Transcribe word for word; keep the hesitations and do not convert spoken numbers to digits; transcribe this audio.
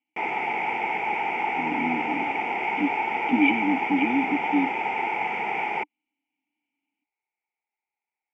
qui gère le projet et qui